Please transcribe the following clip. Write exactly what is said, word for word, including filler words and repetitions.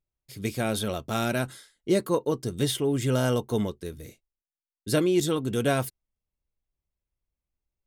Vycházela pára jako od vysloužilé lokomotivy. Zamířil k dodávce